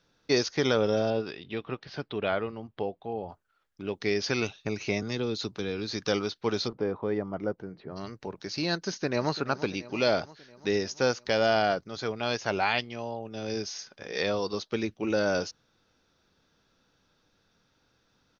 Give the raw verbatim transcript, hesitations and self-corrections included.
Es que la verdad, yo creo que saturaron un poco lo que es el, el género de superhéroes y tal vez por eso te dejó de llamar la atención, porque sí, antes teníamos una película de estas cada, no sé, una vez al año, una vez eh, o dos películas